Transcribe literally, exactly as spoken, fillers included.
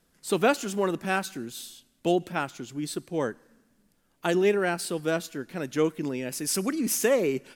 Sylvester's one of the pastors, bold pastors we support. I later asked Sylvester, kind of jokingly, I say, so what do you say